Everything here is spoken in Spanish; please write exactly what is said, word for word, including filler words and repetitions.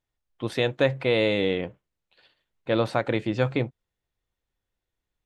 ¿Tú sientes que, que los sacrificios que